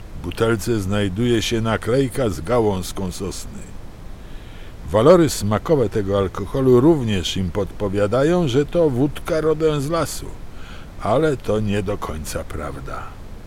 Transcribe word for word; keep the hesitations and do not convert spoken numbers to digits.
W butelce znajduje się naklejka z gałązką sosny. Walory smakowe tego alkoholu również im podpowiadają, że to wódka rodem z lasu, ale to nie do końca prawda.